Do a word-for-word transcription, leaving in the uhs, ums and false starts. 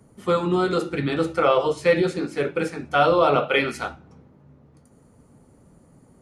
Fue uno de los primeros trabajos serios en ser presentado a la prensa.